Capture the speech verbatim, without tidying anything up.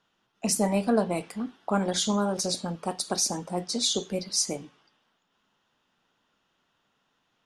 Es denega la beca quan la suma dels esmentats percentatges supera cent.